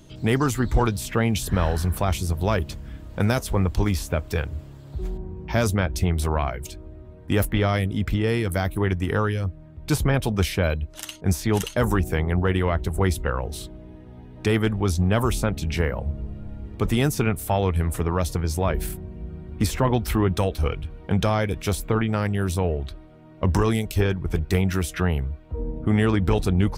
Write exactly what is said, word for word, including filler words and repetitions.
Neighbors reported strange smells and flashes of light, and that's when the police stepped in. Hazmat teams arrived. The F B I and E P A evacuated the area, dismantled the shed, and sealed everything in radioactive waste barrels. David was never sent to jail, but the incident followed him for the rest of his life. He struggled through adulthood and died at just thirty-nine years old, a brilliant kid with a dangerous dream, who nearly built a nuclear